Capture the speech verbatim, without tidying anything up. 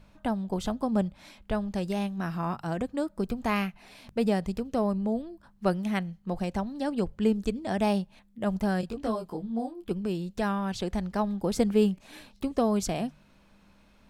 trong cuộc sống của mình trong thời gian mà họ ở đất nước của chúng ta. Bây giờ thì chúng tôi muốn vận hành một hệ thống giáo dục liêm chính ở đây. Đồng thời chúng tôi cũng muốn chuẩn bị cho sự thành công của sinh viên. Chúng tôi sẽ